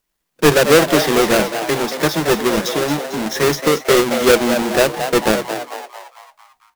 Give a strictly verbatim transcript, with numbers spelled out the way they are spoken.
El aborto es ilegal en los casos de violación, incesto e inviabilidad fetal.